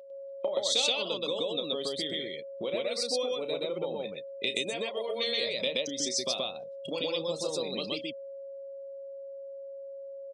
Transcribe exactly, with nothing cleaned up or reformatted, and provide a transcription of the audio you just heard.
Or a shot on the goal in the first period. Whatever the sport, whatever the moment. It's never ordinary at Bet three sixty-five. twenty-one plus only. Must be